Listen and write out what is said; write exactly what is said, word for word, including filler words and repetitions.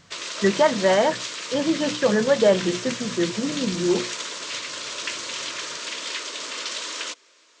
Le calvaire, érigé sur le modèle de celui de Giulio